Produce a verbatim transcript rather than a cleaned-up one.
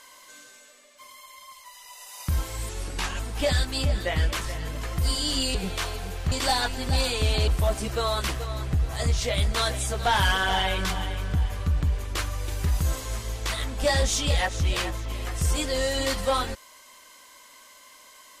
Kamillen így így látni még fotikon, ez is egy nagy szabály. Nem kell sietni, színűd van.